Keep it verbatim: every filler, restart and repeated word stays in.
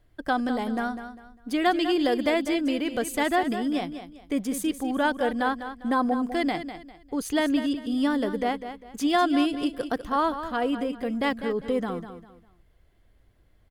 कम्म लैन्नां जेह्ड़ा मिगी लगदा ऐ जे मेरे बस्सै दा नेईं ऐ ते जिस्सी पूरा करना नामुमकन ऐ, उसलै मिगी इ'यां लगदा ऐ जि'यां में इक अथाह् खाई दे कंढै खड़ोते दा आं।